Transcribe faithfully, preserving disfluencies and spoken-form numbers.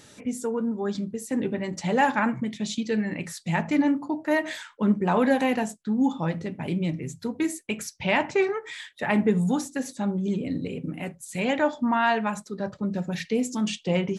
Episoden, wo ich ein bisschen über den Tellerrand mit verschiedenen Expertinnen gucke und plaudere, dass du heute bei mir bist. Du bist Expertin für ein bewusstes Familienleben. Erzähl doch mal, was du darunter verstehst und stell dich